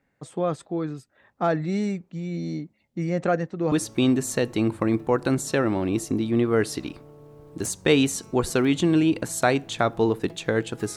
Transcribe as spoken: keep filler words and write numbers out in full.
suas coisas ali e, e entrar dentro do... Always been the setting for important ceremonies in the university. The space was originally a side chapel of the Church of the